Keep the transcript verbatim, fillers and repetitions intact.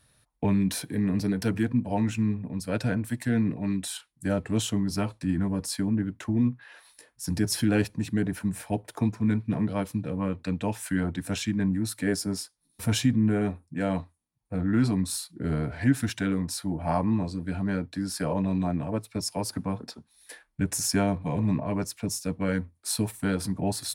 und in unseren etablierten Branchen uns weiterentwickeln. Und ja, du hast schon gesagt, die Innovationen, die wir tun, sind jetzt vielleicht nicht mehr die fünf Hauptkomponenten angreifend, aber dann doch für die verschiedenen Use Cases verschiedene, ja, äh, Lösungs äh, Hilfestellungen zu haben. Also, wir haben ja dieses Jahr auch noch 'n neuen Arbeitsplatz rausgebracht. Letztes Jahr war auch noch 'n Arbeitsplatz dabei. Software ist ein großes